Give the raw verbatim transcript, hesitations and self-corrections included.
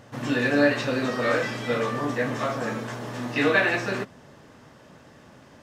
Le deben haber echado de una sola vez, pero no, ya no pasa. Si no ganan esto,